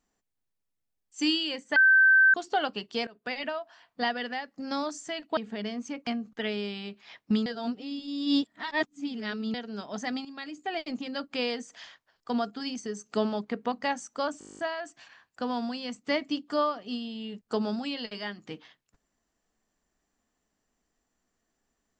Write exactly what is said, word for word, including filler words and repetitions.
Sí, es justo lo que quiero, pero la verdad no sé cuál es la diferencia entre minimalismo y así la no. O sea, minimalista le entiendo que es como tú dices, como que pocas cosas, como muy estético y como muy elegante.